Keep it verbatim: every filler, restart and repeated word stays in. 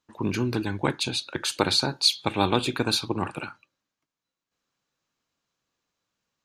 Conjunt de llenguatges expressats per la lògica de segon ordre.